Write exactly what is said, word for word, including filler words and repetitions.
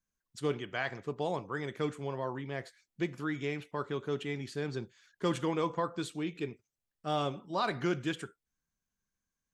let's go ahead and get back into football and bring in a coach from one of our RE/MAX Big Three games, Park Hill coach Andy Sims. And Coach, going to Oak Park this week, and um, a lot of good district